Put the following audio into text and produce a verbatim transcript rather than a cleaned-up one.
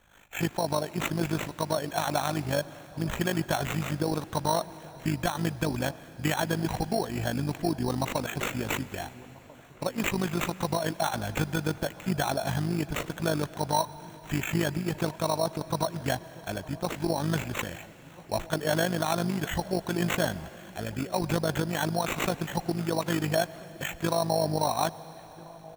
حفاظ رئيس مجلس القضاء الأعلى عليها من خلال تعزيز دور القضاء في دعم الدولة بعدم خضوعها للنفوذ والمصالح السياسية. رئيس مجلس القضاء الأعلى جدد التأكيد على أهمية استقلال القضاء في حيادية القرارات القضائية التي تصدر عن مجلسه وفق الإعلان العالمي لحقوق الإنسان الذي أوجب جميع المؤسسات الحكومية وغيرها احترام ومراعاة